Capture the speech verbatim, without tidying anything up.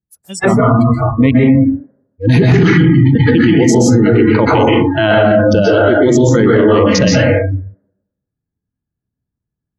making it was also making coffee, and uh, it was also very well maintained.